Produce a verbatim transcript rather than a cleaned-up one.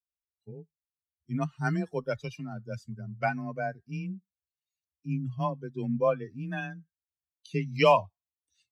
خب اینا همه قدرتاشون رو از دست میدن. بنابراین اینها به دنبال اینن که یا